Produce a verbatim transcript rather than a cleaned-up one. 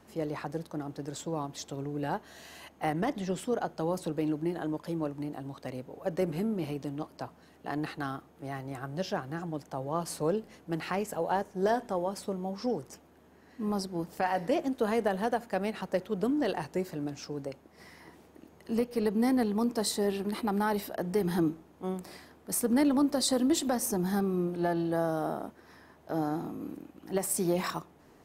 في اللي حضرتكم عم تدرسوها وعم تشتغلوا لها، مد جسور التواصل بين لبنان المقيم ولبنان المغترب، وقد ايه مهمه هيدي النقطه، لان نحن يعني عم نرجع نعمل تواصل من حيث اوقات لا تواصل موجود. مزبوط. فقد ايه انتم هيدا الهدف كمان حطيتوه ضمن الاهداف المنشوده؟ ليك لبنان المنتشر نحن بنعرف قد ايه مهم، م. بس لبنان المنتشر مش بس مهم لل للسياحه،